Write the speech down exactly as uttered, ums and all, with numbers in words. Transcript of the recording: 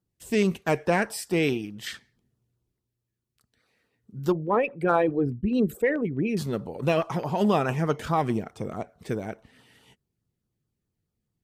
think at that stage, the white guy was being fairly reasonable. Now, hold on, I have a caveat to that. To that,